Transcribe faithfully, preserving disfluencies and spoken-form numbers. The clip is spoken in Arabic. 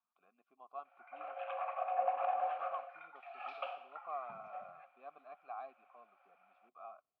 لان في مطاعم كتير بيقول ان هو مطعم صيني بس بيبقى في الواقع بيعمل اكل عادي خالص، يعني مش بيبقى